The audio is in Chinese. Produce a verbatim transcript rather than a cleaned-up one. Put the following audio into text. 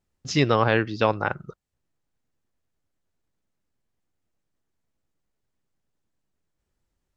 技能还是比较难的。